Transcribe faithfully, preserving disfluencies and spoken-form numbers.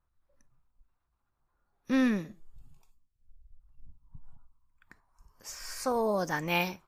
うん。そうだね。